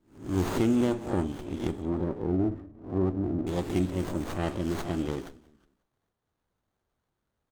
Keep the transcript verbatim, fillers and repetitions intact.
Nur Kinder Pons, wie ihr Bruder Owen, wurden in ihrer Kindheit vom Vater misshandelt.